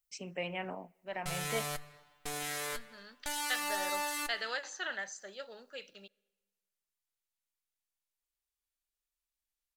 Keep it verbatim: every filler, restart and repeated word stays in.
si impegnano veramente. Mm-hmm. È vero, eh, devo essere onesta, io comunque i primi